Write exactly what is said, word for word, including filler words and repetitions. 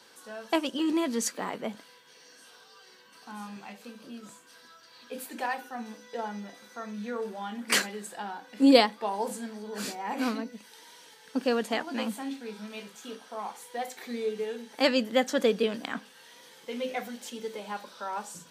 stuff. I think you need to describe it. Um, I think he's... It's the guy from um from year one who had his uh yeah. balls in a little bag. Oh my god. Okay, what's happening? Well, centuries and they made a T across. That's creative. I mean, that's what they do now. They make every T that they have a cross.